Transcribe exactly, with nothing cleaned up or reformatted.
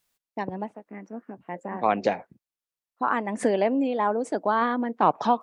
กราบนมัสการเจ้าค่ะพระอาจารย์ พรจ้ะ พออ่านหนังสือเล่มนี้แล้วรู้สึกว่ามันตอบข้อ